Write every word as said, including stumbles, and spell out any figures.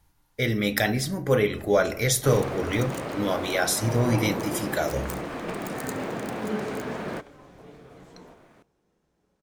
El mecanismo por el cual esto ocurrió no había sido identificado.